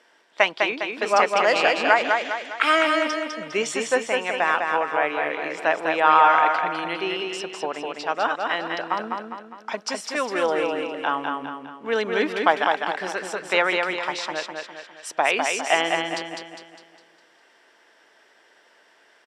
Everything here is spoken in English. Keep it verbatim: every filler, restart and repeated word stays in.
Thank you. Thank you for stepping in. Right, right, right. And this is the thing about Broad Radio is that we are a community supporting each other, and um, I just feel really, um, really moved by that because it's a very compassionate space and.